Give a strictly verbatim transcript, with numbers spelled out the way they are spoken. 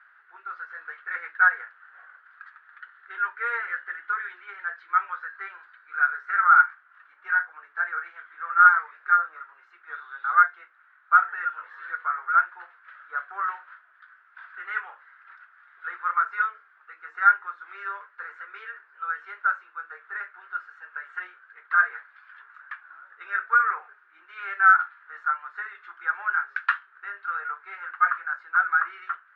punto sesenta y tres hectáreas. En lo que es el territorio indígena Chimango-Setén y la reserva y tierra comunitaria Origen Pilón Laja, ubicado en el municipio de Rurrenabaque, parte del municipio de Palo Blanco y Apolo, tenemos la información de que se han consumido trece mil novecientos cincuenta y tres punto sesenta y seis hectáreas. En el pueblo indígena de San José de Chupiamonas, dentro de lo que es el Parque Nacional Madidi,